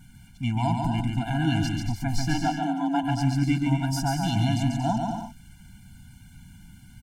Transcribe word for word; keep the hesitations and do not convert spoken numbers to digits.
Meanwhile, political analyst Professor Doctor Muhammad Azizuddin Muhammad Sani has as well.